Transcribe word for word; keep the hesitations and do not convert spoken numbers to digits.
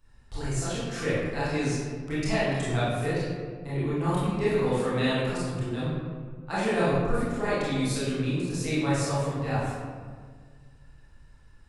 play such a trick, that is, pretend to have a fit, and it would not be difficult for a man accustomed to them. I should have a perfect right to use such a means to save myself from death.